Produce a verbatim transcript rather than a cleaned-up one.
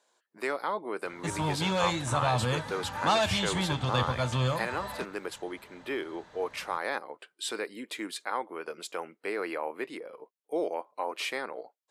Their algorithm really isn't optimized with those kind of shows in mind, and it often limits what we can do or try out so that YouTube's algorithms don't bury our video or our channel.